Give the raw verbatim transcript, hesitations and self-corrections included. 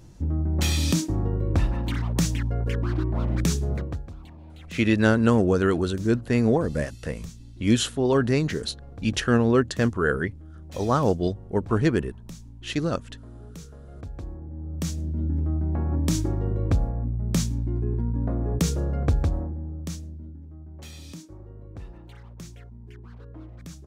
She did not know whether it was a good thing or a bad thing, useful or dangerous, eternal or temporary, allowable or prohibited. She loved.